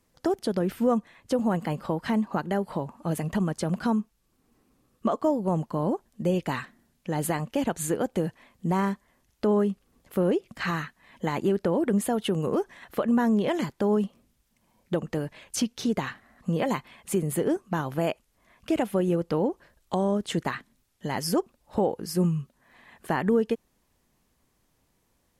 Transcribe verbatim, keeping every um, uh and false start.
tốt cho đối phương trong hoàn cảnh khó khăn hoặc đau khổ ở dạng thâm mật chấm com. Mẫu câu gồm có đê cả là dạng kết hợp giữa từ na, tôi với khả là yếu tố đứng sau chủ ngữ vẫn mang nghĩa là tôi. Động từ 지키다 nghĩa là gìn giữ, bảo vệ, kết hợp với yếu tố 어주다 là giúp, hộ, dùm và đuôi cái